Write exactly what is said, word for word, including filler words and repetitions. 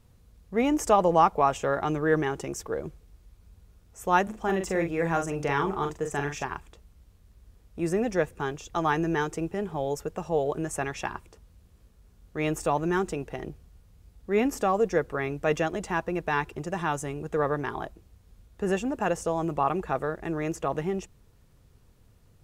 Reinstall the lock washer on the rear mounting screw. Slide the planetary gear housing down onto the center shaft. Using the drift punch, align the mounting pin holes with the hole in the center shaft. Reinstall the mounting pin. Reinstall the drip ring by gently tapping it back into the housing with the rubber mallet. Position the pedestal on the bottom cover and reinstall the hinge.